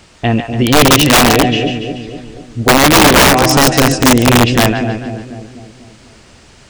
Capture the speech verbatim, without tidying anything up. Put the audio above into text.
And the English language, whenever you write a sentence in the English language,